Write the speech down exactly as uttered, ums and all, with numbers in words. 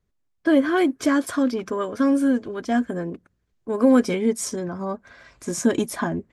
对，它会加超级多。我上次我家可能我跟我姐去吃，然后只吃了一餐，